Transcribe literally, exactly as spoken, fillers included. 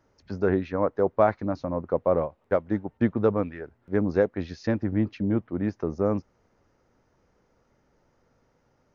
da região até o Parque Nacional do Caparaó, que abriga o Pico da Bandeira. Tivemos épocas de cento e vinte mil turistas anos.